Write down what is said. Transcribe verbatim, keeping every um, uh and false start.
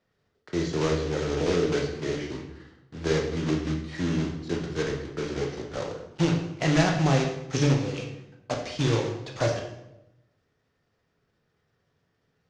case arising out of an oil investigation, that he would be too sympathetic to presidential power. Hmm. And that might, presumably, appeal to President